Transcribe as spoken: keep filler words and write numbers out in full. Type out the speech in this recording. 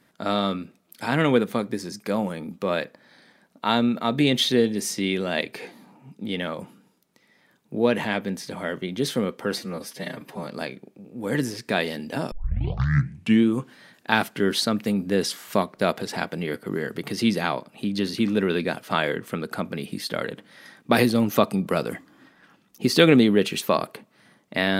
Um, I don't know where the fuck this is going, but I'm I'll be interested to see, like, you know, what happens to Harvey just from a personal standpoint. Like, where does this guy end up? Do after something this fucked up has happened to your career, because he's out. He just he literally got fired from the company he started by his own fucking brother. He's still gonna be rich as fuck, and